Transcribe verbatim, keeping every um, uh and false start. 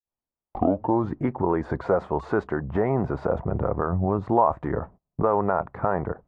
Kuko's equally successful sister Jane's assessment of her was loftier, though not kinder.